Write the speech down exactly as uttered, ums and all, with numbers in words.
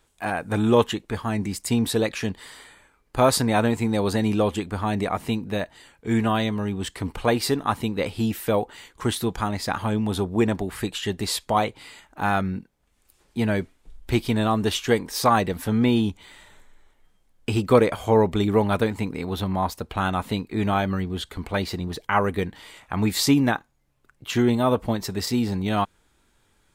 uh, the logic behind his team selection. Personally, I don't think there was any logic behind it. I think that Unai Emery was complacent. I think that he felt Crystal Palace at home was a winnable fixture despite, um, you know, picking an under-strength side. And for me, he got it horribly wrong. I don't think that it was a master plan. I think Unai Emery was complacent. He was arrogant. And we've seen that during other points of the season. You know,